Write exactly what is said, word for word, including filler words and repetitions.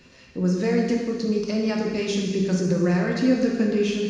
It was very difficult to meet any other patient because of the rarity of the condition,